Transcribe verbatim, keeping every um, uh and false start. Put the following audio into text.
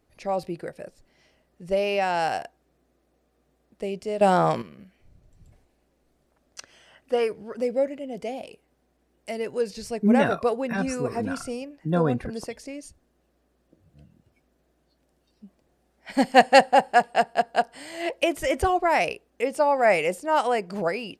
Charles B. Griffith. They uh, they did um. They they wrote it in a day, and it was just like whatever. No, but when you have not. you seen no the one interest. from the sixties? it's it's all right. It's all right. It's not like great.